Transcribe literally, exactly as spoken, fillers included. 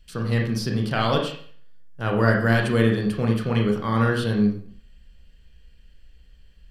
from Hampton-Sydney College, uh, where I graduated in twenty twenty with honors. And